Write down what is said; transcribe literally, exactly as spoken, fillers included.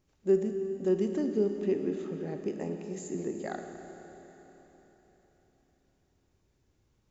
The, the little girl played with her rabbit and geese in the yard.